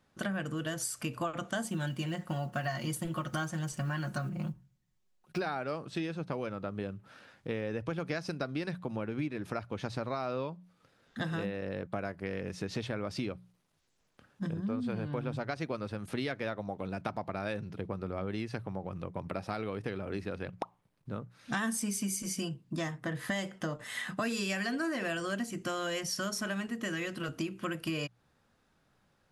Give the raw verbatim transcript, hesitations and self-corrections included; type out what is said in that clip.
otras verduras que cortas y mantienes como para y estén cortadas en la semana también. Claro, sí, eso está bueno también. Eh, después lo que hacen también es como hervir el frasco ya cerrado eh, para que se selle al vacío. Entonces después lo sacás y cuando se enfría queda como con la tapa para adentro. Y cuando lo abrís es como cuando compras algo, viste que lo abrís y hace, ¿no? Ah, sí, sí, sí, sí, ya, perfecto. Oye, y hablando de verduras y todo eso, solamente te doy otro tip porque